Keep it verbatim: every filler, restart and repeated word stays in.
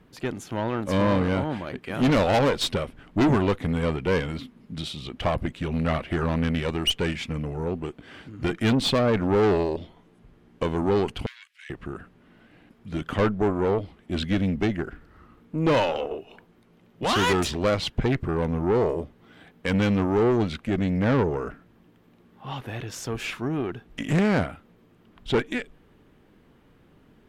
It's getting smaller and smaller. Oh, yeah. Oh, my God. You know, all that stuff. We were looking the other day, and this, this is a topic you'll not hear on any other station in the world, but mm-hmm. the inside roll of a roll of toilet paper, the cardboard roll, is getting bigger. No. What? So there's less paper on the roll, and then the roll is getting narrower. Oh, that is so shrewd. Yeah. So it...